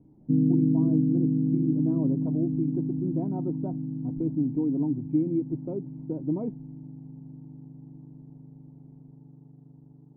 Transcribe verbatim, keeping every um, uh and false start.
forty-five minutes to an hour. They cover all three disciplines and other stuff. I personally enjoy the longer journey episodes uh, the most.